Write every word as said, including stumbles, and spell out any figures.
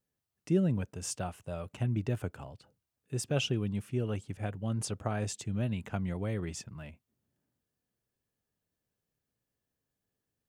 Dealing with this stuff, though, can be difficult, especially when you feel like you've had one surprise too many come your way recently.